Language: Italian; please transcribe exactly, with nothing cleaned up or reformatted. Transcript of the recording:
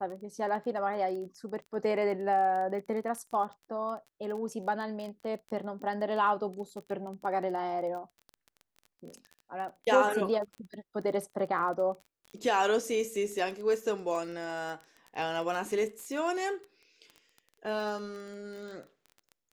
perché se alla fine magari hai il superpotere del, del teletrasporto e lo usi banalmente per non prendere l'autobus o per non pagare l'aereo. Sì. Allora, forse lì è un superpotere sprecato. Chiaro, sì, sì, sì, anche questo è un buon, è una buona selezione. Um,